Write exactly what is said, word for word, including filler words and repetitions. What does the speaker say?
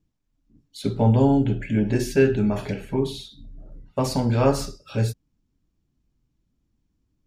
Cependant, depuis le décès de Marc Alphonse, Vincent Grasse reste